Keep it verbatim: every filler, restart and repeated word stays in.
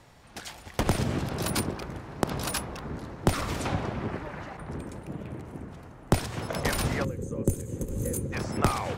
Empty exhausted. End this now.